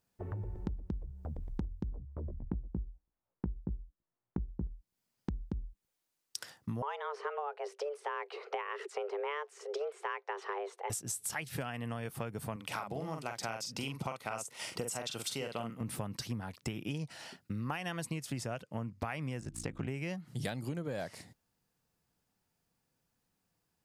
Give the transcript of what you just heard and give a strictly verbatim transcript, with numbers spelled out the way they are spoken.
Moin aus Hamburg, ist Dienstag, der achtzehnte März. Dienstag, das heißt, es ist Zeit für eine neue Folge von Carbon und Laktat, dem Podcast der Zeitschrift Triathlon und von trimark punkt de. Mein Name ist Nils Fließert und bei mir sitzt der Kollege Jan Grüneberg.